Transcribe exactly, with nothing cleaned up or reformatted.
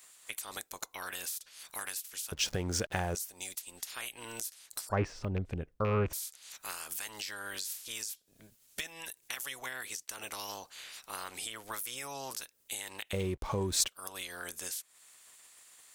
a comic book artist, artist for such things as the New Teen Titans, Crisis on Infinite Earths, uh, Avengers. He's been everywhere. He's done it all. Um, he revealed in a post earlier this